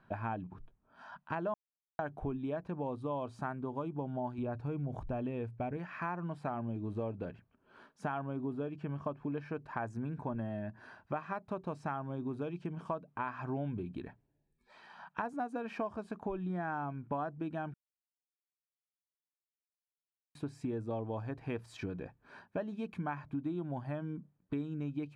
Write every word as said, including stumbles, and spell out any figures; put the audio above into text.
حل بود. الان در کلیت بازار صندوقایی با ماهیت‌های مختلف برای هر نوع سرمایه‌گذار داریم. سرمایه‌گذاری که میخواد پولش رو تضمین کنه و حتی تا سرمایه‌گذاری که میخواد اهرم بگیره. از نظر شاخص کلی هم باید بگم بیست و سی هزار واحد حفظ شده، ولی یک محدوده مهم بین یک